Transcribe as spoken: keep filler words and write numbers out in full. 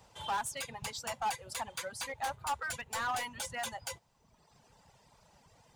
plastic, and initially I thought it was kind of gross to drink out of copper, but now I understand that